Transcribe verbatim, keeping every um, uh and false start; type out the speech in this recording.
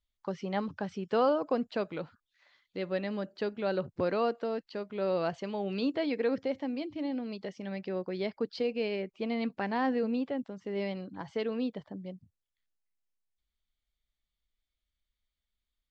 cocinamos casi todo con choclo. Le ponemos choclo a los porotos, choclo, hacemos humita. Yo creo que ustedes también tienen humita, si no me equivoco. Ya escuché que tienen empanadas de humita, entonces deben hacer humitas también.